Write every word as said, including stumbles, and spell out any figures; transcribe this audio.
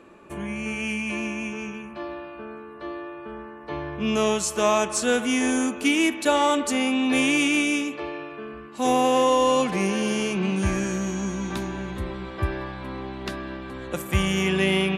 free. Those thoughts of you keep taunting me, holding you, a feeling